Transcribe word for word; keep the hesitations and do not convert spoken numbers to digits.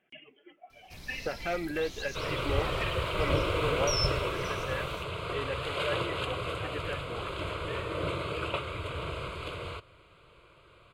Sa femme l'aide activement comme le photographe et secrétaire et l'accompagne dans tous ses déplacements.